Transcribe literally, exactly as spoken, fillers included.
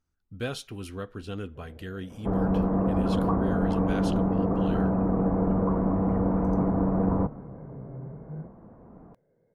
Best was represented by Gary Ebert in his career as a basketball player.